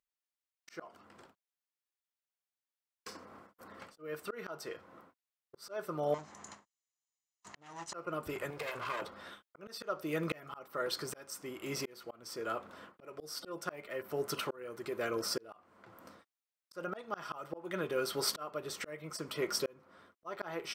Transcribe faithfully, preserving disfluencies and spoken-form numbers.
shop. So we have three H U Ds here. We'll save them all. Now let's open up the in-game H U D. I'm going to set up the in-game H U D first because that's the easiest one to set up, but it will still take a full tutorial to get that all set up. So to make my H U D, what we're going to do is we'll start by just dragging some text in, like I